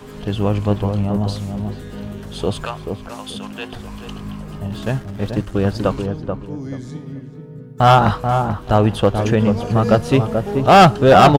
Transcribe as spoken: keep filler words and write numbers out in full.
ეს ვაჟბატონი ამას სოსკა სორდეთ ესე ერთი ტყვიაც დაყვიაც დაყვიაც აა დავიცვათ ჩვენი მაკაცი აა ამ